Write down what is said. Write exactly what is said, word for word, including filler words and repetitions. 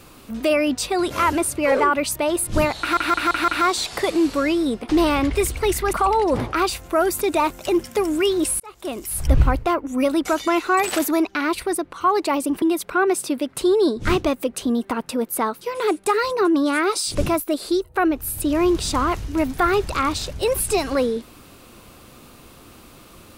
very chilly atmosphere of outer space where Ash couldn't breathe. Man, this place was cold. Ash froze to death in three seconds. The part that really broke my heart was when Ash was apologizing for his promise to Victini. I bet Victini thought to itself, "You're not dying on me, Ash," because the heat from its searing shot revived Ash instantly.